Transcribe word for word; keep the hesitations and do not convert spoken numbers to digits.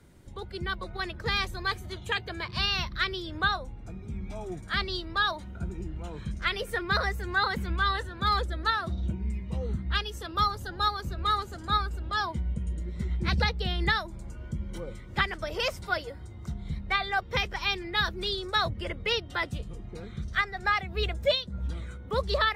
Bookie number one in class on Lexington track to my ad. I need more. I need more. I need more. I need more. I need some more, some more, some more, some more, some more. I need more. I need some more, some more, some more, some more, some more. Act like you ain't know. What? Got number hits for you. That little paper ain't enough. Need more. Get a big budget. Okay. I'm the lottery to pick. Bookie hard.